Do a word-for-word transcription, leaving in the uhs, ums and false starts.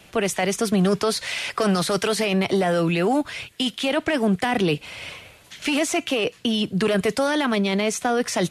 por estar estos minutos con nosotros en la W. Y quiero preguntarle, fíjese que y durante toda la mañana he estado exaltando